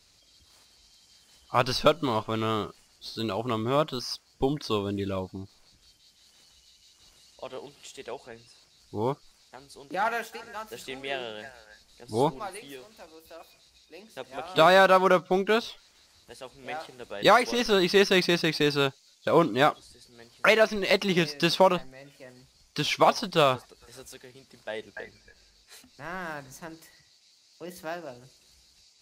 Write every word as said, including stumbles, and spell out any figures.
Ah, das hört man auch, wenn er es in der Aufnahme hört. Das pumpt so, wenn die laufen. Oh, da unten steht auch eins. Wo? Ganz unten. Ja, da steht ein ganzes. Da stehen mehrere. Ganz wo? Mal links runter, Gustav. Links. Ja. Da, ja, da wo der Punkt ist. Da ist auch ein Männchen ja. dabei. Ja, ich sehe sie, ich sehe sie, ich sehe sie, ich sehe sie. Da unten, ja. Das ist ein Männchen. Ey, da sind etliche. Das, das vorder. Das schwarze da. Das, das hat sogar hinten beide. Ah, das sind alles Weiber.